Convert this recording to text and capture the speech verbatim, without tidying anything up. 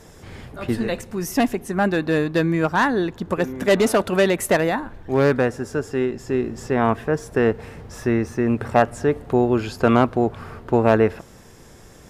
Donc, c'est une exposition, effectivement, de, de, de murales qui pourrait très bien se retrouver à l'extérieur. Oui, bien, c'est ça. C'est, c'est, c'est, en fait, c'est, c'est une pratique pour, justement, pour, pour aller faire